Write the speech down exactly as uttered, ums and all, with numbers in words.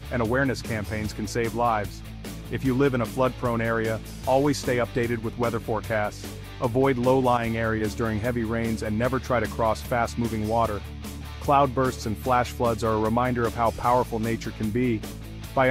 and awareness campaigns can save lives. If you live in a flood-prone area, always stay updated with weather forecasts. Avoid low-lying areas during heavy rains and never try to cross fast-moving water. Cloudbursts and flash floods are a reminder of how powerful nature can be.